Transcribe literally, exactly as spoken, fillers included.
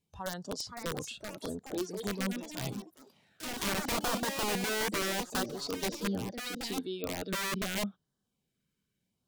parental support to increase healing over time. Uh, for example, for a word or a fact also listening to T V or other media,